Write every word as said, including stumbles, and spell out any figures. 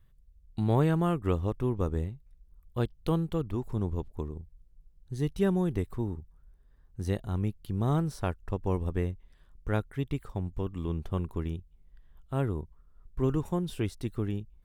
মই আমাৰ গ্ৰহটোৰ বাবে অত্যন্ত দুখ অনুভৱ কৰোঁ যেতিয়া মই দেখোঁ যে আমি কিমান স্বাৰ্থপৰভাৱে প্ৰাকৃতিক সম্পদ লুণ্ঠন কৰি আৰু প্ৰদূষণ সৃষ্টি কৰি